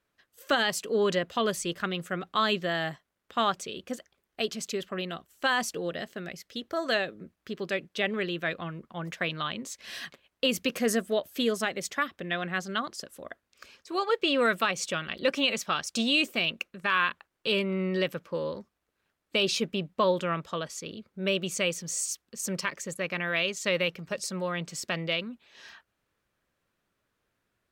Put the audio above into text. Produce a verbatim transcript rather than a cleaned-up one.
first order policy coming from either party, because H S two is probably not first order for most people. The people don't generally vote on, on train lines, is because of what feels like this trap and no one has an answer for it. So what would be your advice, John? Like, looking at this past, do you think that in Liverpool they should be bolder on policy, maybe say some some taxes they're going to raise so they can put some more into spending?